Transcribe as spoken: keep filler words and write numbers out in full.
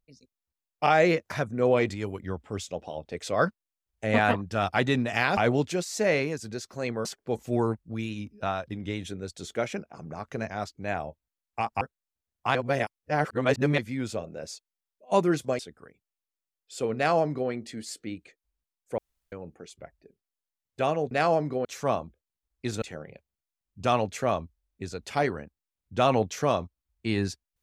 I have no idea what your personal politics are. And uh, I didn't ask. I will just say as a disclaimer before we uh, engage in this discussion, I'm not going to ask now. I, I, I may have my views on this. Others might disagree. So now I'm going to speak from my own perspective. Donald, now I'm going, Trump is a tyrant. Donald Trump is a tyrant. Donald Trump is